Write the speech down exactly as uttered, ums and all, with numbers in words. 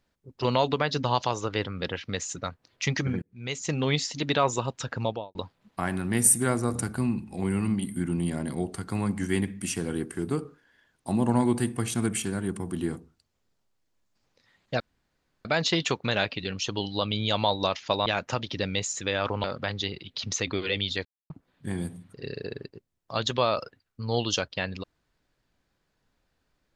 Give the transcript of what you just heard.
Ronaldo bence daha fazla verim verir Messi'den. Çünkü Evet. Messi'nin oyun stili biraz daha takıma bağlı. Aynen. Messi biraz daha takım oyununun bir ürünü yani. O takıma güvenip bir şeyler yapıyordu. Ama Ronaldo tek başına da bir şeyler yapabiliyor. Ya ben şeyi çok merak ediyorum işte bu Lamine Yamal'lar falan. Ya tabii ki de Messi veya Ronaldo bence kimse göremeyecek. Evet. Ee, acaba ne olacak yani